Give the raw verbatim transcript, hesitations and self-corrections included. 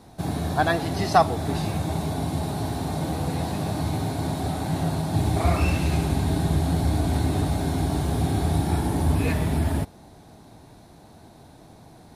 Kadang cici sabuk fish.